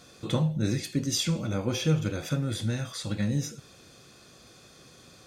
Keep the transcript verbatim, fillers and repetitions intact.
Pourtant, des expéditions à la recherche de la fameuse mer s'organisent.